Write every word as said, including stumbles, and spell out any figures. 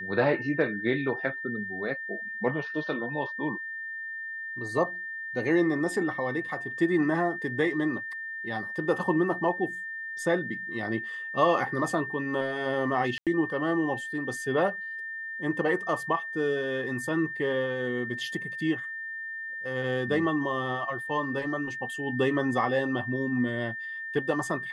وده هيزيدك غل وحقد من جواك، وبرضه مش هتوصل اللي هم وصلوا له. بالظبط. ده غير ان الناس اللي حواليك هتبتدي انها تتضايق منك، يعني هتبدا تاخد منك موقف سلبي. يعني اه احنا مثلا كنا معايشين وتمام ومبسوطين، بس ده انت بقيت اصبحت آه، انسان ك- بتشتكي كتير، آه، مم. دايما ما- قرفان، دايما مش مبسوط، دايما زعلان مهموم، آه، تبدا مثلا